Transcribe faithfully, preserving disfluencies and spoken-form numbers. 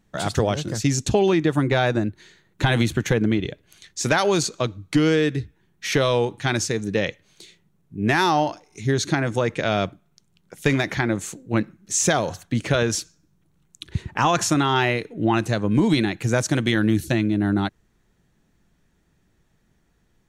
after watching okay. this. He's a totally different guy than kind of he's portrayed in the media. So that was a good show, kind of saved the day. Now, here's kind of like a thing that kind of went south because Alex and I wanted to have a movie night because that's going to be our new thing in our not.